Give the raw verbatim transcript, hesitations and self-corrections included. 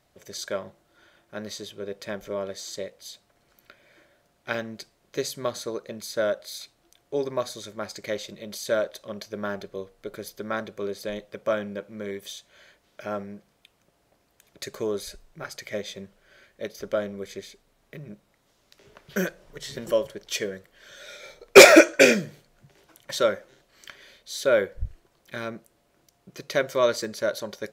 of the skull, and this is where the temporalis sits. And this muscle inserts, all the muscles of mastication insert onto the mandible, because the mandible is the, the bone that moves um, to cause mastication. It's the bone which is in which is involved with chewing. Sorry. So, um, the temporalis inserts onto the